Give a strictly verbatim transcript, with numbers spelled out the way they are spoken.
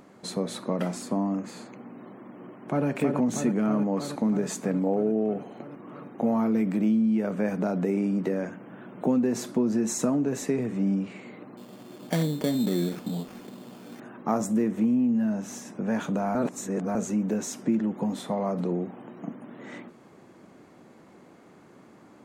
nossos corações, para que consigamos com destemor, com alegria verdadeira, com disposição de servir, entendermos as divinas verdades trazidas pelo Consolador,